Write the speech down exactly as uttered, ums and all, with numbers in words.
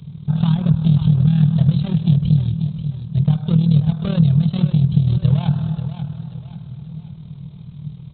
คล้ายกับ ซี ที มากแต่ไม่ใช่ ซี ที นะครับตัว Linear Coupler เนี่ยไม่ใช่ ซี ที แต่ว่า